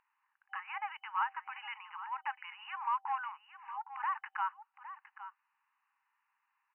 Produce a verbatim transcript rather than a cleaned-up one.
கல்யாண வீட்டு வாசப்படியில நீங்க போட்ட பெரிய மாக்கோலம் சூப்பரா இருக்குக்கா.